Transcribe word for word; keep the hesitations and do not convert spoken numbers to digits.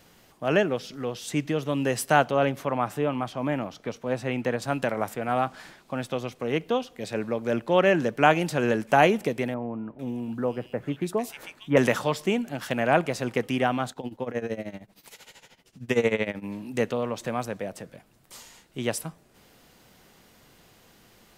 ¿vale? Los, los sitios donde está toda la información, más o menos, que os puede ser interesante relacionada con estos dos proyectos, que es el blog del core, el de plugins, el del Tide, que tiene un, un blog específico, y el de hosting en general, que es el que tira más con core de, de, de todos los temas de P H P. Y ya está.